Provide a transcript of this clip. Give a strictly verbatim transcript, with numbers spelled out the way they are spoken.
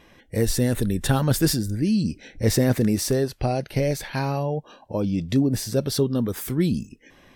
S. Anthony Thomas. This is the S. Anthony Says podcast. How are you doing? This is episode number three